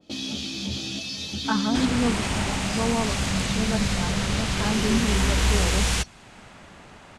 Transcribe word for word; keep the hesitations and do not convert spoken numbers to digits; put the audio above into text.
ahandi no gusaba kuba wabafasha baryamye kandi ntibiba byoroshye